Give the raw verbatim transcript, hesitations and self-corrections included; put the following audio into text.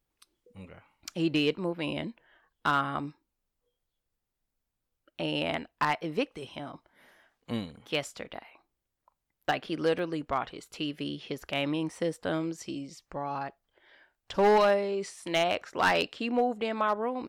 Okay. He did move in. Um, and I evicted him mm. yesterday. Like, he literally brought his T V, his gaming systems. He's brought toys, snacks. Like, he moved in my room